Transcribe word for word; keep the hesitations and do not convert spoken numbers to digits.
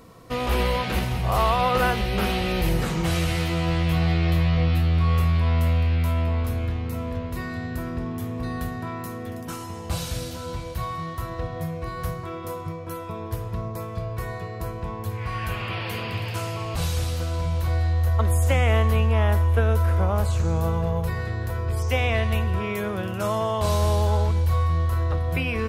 All I need is I'm standing at the crossroad, standing here alone. I feel